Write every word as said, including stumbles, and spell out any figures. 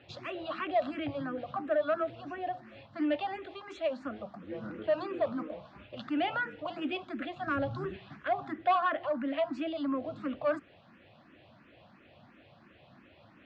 مش اي حاجه غير ان لو لا قدر الله لو في فيروس في المكان اللي انتوا فيه مش هيوصل لكم. فمن فضلكم الكمامه والايدين تتغسل على طول او تتطهر او بالهاند جيل اللي موجود في الكورس.